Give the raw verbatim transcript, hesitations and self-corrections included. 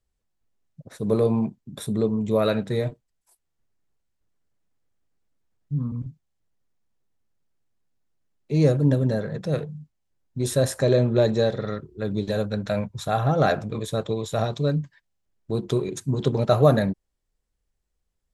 sebelum sebelum jualan itu ya. Hmm. Iya benar-benar itu bisa sekalian belajar lebih dalam tentang usaha lah. Untuk suatu usaha itu kan butuh butuh pengetahuan kan.